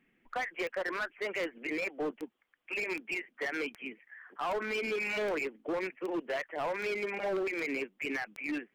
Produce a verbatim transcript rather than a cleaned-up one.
Kadia Karimatsenga has been able to claim these damages. How many more have gone through that? How many more women have been abused?